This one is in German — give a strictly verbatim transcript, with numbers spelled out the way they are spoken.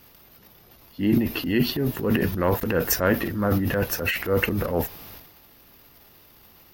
Jene Kirche wurde im Laufe der Zeit immer wieder zerstört und aufgebaut.